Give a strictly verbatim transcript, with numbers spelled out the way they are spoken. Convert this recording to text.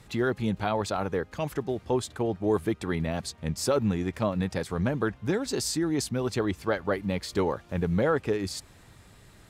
European powers out of their comfortable post-Cold War victory naps, and suddenly the continent has remembered there's a serious military threat right next door, and America is